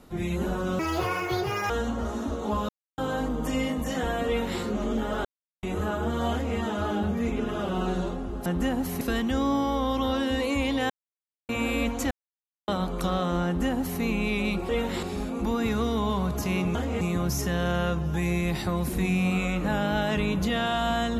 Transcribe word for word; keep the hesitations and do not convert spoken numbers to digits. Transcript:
وردد رحنا بها يا بلال فنور الإله تقاد في بيوت يسبح فيها رجال